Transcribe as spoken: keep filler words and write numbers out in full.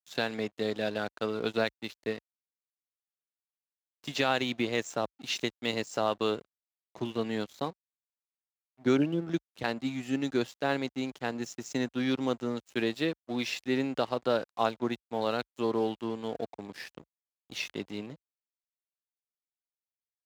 Sosyal medya ile alakalı özellikle işte ticari bir hesap, işletme hesabı kullanıyorsan görünürlük, kendi yüzünü göstermediğin, kendi sesini duyurmadığın sürece bu işlerin daha da algoritma olarak zor olduğunu okumuştum, işlediğini.